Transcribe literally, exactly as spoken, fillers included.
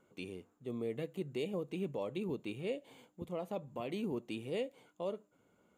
होती है। जो मेढक की देह होती है, बॉडी होती है, वो थोड़ा सा बड़ी होती है और